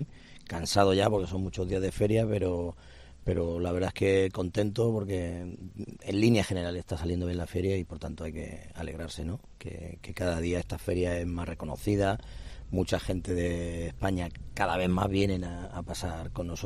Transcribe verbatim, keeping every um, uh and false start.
cansado ya porque son muchos días de feria, pero pero la verdad es que contento porque en línea general está saliendo bien la feria y por tanto hay que alegrarse, ¿no? Que, que cada día esta feria es más reconocida, mucha gente de España cada vez más vienen a, a pasar con nosotros